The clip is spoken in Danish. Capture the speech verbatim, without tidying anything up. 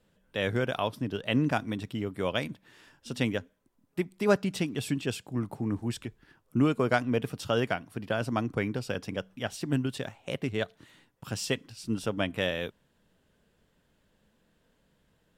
da jeg hørte afsnittet anden gang, mens jeg gik og gjorde rent, så tænkte jeg, det, det var de ting, jeg synes, jeg skulle kunne huske. Nu er jeg gået i gang med det for tredje gang, fordi der er så mange pointer, så jeg tænker, jeg er simpelthen nødt til at have det her præsent, sådan så man kan